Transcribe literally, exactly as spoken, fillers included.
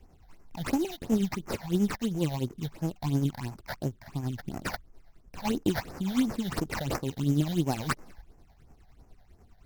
I think it's going to change the world with her own acts of kindness. Kate is hugely successful in many ways,